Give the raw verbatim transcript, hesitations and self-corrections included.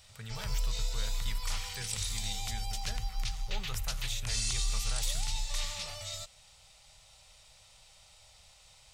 Понимаем, что такое актив как Tezos или ю эс ди ти, он достаточно непрозрачен.